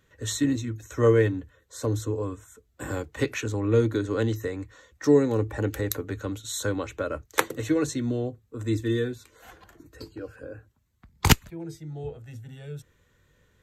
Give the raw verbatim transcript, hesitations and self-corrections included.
As soon as you throw in some sort of uh, pictures or logos or anything, drawing on a pen and paper becomes so much better. If you want to see more of these videos, take you off here. If you want to see more of these videos,